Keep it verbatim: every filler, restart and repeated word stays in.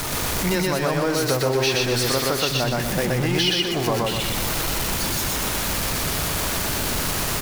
Nieznajomy zdawało się nie zwracać na najmniejszej uwagi.